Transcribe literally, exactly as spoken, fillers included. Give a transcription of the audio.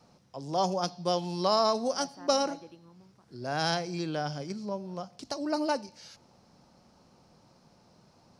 Allahu Akbar, Allahu Akbar. La ilaha illallah. Kita ulang lagi.